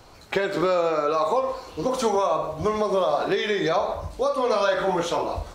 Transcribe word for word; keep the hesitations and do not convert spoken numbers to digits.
كاتب الاخر دوك نتوما من المنظره ليليه وطولنا عليكم ان شاء الله.